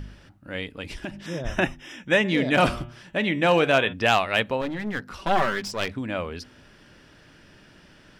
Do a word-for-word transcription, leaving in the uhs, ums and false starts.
right? Like, yeah. then you yeah. know, then you know without a doubt, right? But when you're in your car, it's like, who knows?